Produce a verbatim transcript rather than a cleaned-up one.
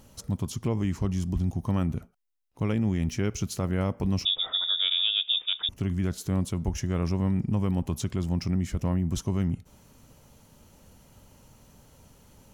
motocyklowy i wchodzi z budynku komendy. Kolejne ujęcie przedstawia podnoszenie, w których widać stojące w boksie garażowym nowe motocykle z włączonymi światłami błyskowymi.